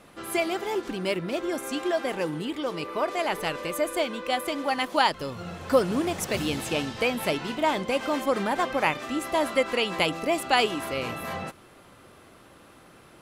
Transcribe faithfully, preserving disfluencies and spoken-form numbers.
Celebra el primer medio siglo de reunir lo mejor de las artes escénicas en Guanajuato, con una experiencia intensa y vibrante conformada por artistas de treinta y tres países.